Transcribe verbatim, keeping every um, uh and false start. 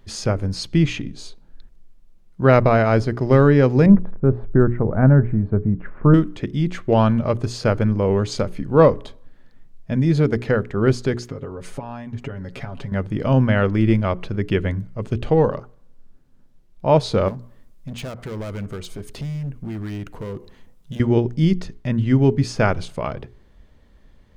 seven species. Rabbi Isaac Luria linked the spiritual energies of each fruit to each one of the seven lower Sefirot, and these are the characteristics that are refined during the counting of the Omer leading up to the giving of the Torah. Also, in chapter eleven, verse fifteen, we read, quote, "You will eat and you will be satisfied."